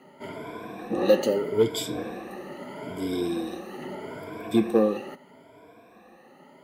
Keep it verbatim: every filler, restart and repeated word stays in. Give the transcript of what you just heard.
letter which the people